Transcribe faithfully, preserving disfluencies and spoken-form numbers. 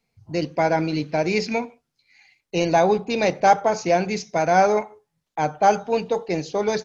del paramilitarismo, en la última etapa se han disparado a tal punto que en solo